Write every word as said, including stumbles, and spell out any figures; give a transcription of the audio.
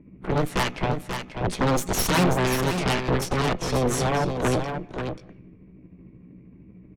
One factor, which means the signs on the track must not exceed zero point